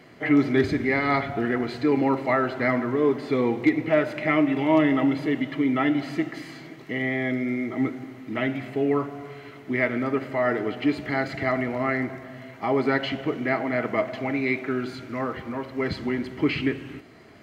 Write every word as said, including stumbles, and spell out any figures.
Crews, and they said, yeah, there was still more fires down the road. So getting past county line, I'm gonna say between ninety-six and I'm ninety-four, we had another fire that was just past county line. I was actually putting that one at about twenty acres, north northwest winds pushing it